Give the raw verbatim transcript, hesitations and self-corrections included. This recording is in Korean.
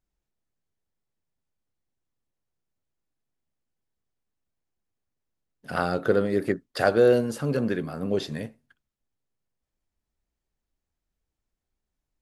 아, 그러면 이렇게 작은 상점들이 많은 곳이네.